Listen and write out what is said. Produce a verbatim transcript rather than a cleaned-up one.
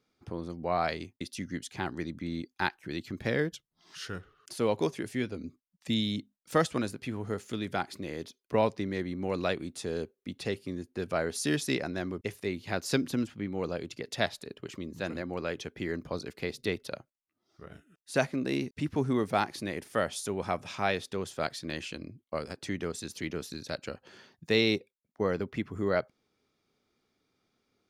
examples of why these two groups can't really be accurately compared. Sure. So I'll go through a few of them. The first one is that people who are fully vaccinated broadly may be more likely to be taking the, the virus seriously, and then if they had symptoms, would be more likely to get tested, which means then okay. they're more likely to appear in positive case data. Right. Secondly, people who were vaccinated first, so will have the highest dose vaccination, or had two doses, three doses, et cetera. They were the people who were at